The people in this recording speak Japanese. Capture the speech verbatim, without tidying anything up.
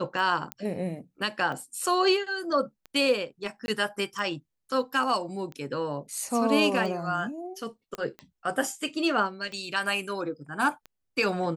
とか、うんうん、なんかそういうので役立てたいとかは思うけど、それ以外はちょっと私的にはあんまりいらない能力だなって思うん